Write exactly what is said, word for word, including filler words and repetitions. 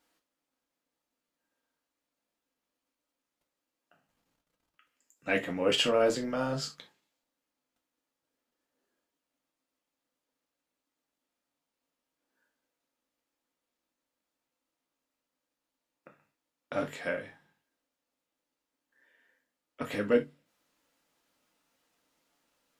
like a moisturizing mask. Okay. Okay, but